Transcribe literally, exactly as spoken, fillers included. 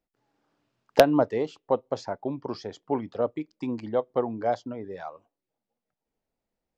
Tanmateix, pot passar que un procés politròpic tingui lloc per un gas no ideal.